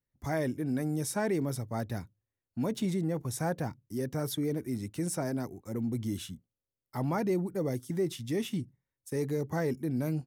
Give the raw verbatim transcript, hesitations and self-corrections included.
Fayil ɗin nan ya sare masa fata. Macijin ya fusata ya taso ya naɗe jikinsa yana ƙoƙarin buge shi. Amma da ya buɗe baki zai cije shi sai ga fayil ɗin nan